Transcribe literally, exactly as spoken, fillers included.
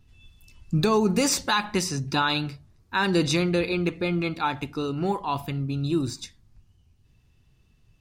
Though this practice is dying, and the gender-independent article more often being used.